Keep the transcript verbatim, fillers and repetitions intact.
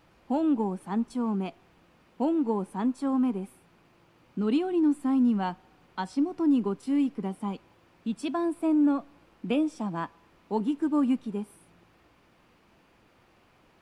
本郷三丁目、本郷三丁目です。乗り降りの際には足元にご注意ください。一番線の電車は荻窪行きです。